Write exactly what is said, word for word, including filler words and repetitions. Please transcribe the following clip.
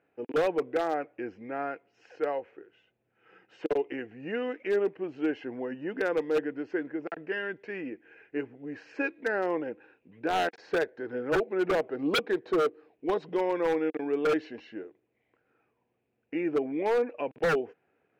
The love of God is not selfish. So if you're in a position where you got to make a decision, because I guarantee you, if we sit down and dissect it and open it up and look into what's going on in a relationship, either one or both